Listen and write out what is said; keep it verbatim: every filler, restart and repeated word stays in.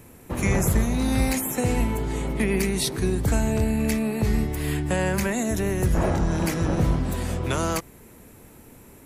किसी से इश्क कर है मेरे दिल ना